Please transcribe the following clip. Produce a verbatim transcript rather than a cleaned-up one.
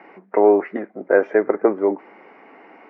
Estou é sempre aquele jogo.